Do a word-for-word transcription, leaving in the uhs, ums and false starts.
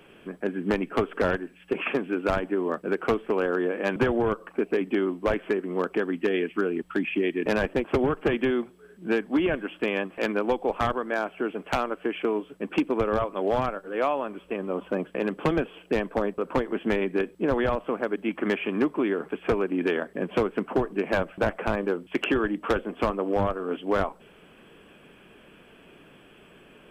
has as many Coast Guard stations as I do, or the coastal area, and their work that they do, life-saving work every day, is really appreciated. And I think the work they do that we understand, and the local harbor masters and town officials and people that are out in the water, they all understand those things. And in Plymouth's standpoint, the point was made that, you know, we also have a decommissioned nuclear facility there, and so it's important to have that kind of security presence on the water as well.